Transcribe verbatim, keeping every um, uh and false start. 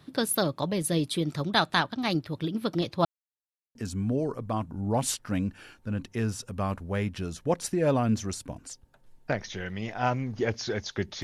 Cơ sở có bề dày truyền thống đào tạo các ngành thuộc lĩnh vực nghệ thuật. Is more about rostering than it is about wages. What's the airline's response? Thanks, Jeremy. Um, yeah, it's it's good to